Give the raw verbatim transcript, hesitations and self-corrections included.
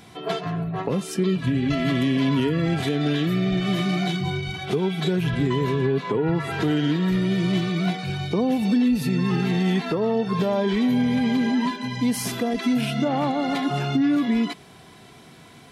Посредине земли, то в дожде, то в пыли, то вблизи, то вдали, искать и ждать, любить.